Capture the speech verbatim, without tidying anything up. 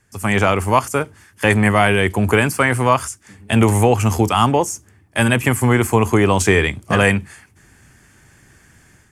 van je zouden verwachten. Geef meer waarde dan je concurrent van je verwacht. En doe vervolgens een goed aanbod. En dan heb je een formule voor een goede lancering. Ja. Alleen,